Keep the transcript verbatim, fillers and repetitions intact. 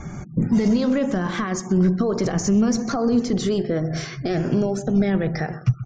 The New River has been reported as the most polluted river in North America.